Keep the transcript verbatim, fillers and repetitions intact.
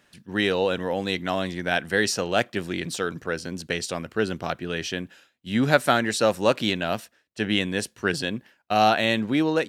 real and we're only acknowledging that very selectively in certain prisons based on the prison population. You have found yourself lucky enough to be in this prison, uh, and we will let